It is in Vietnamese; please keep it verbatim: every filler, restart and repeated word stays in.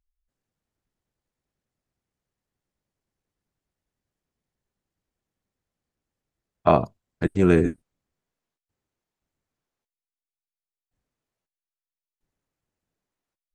Ờ, hình như là